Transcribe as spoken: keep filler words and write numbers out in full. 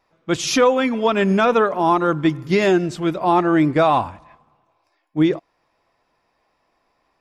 But showing one another honor begins with honoring God. We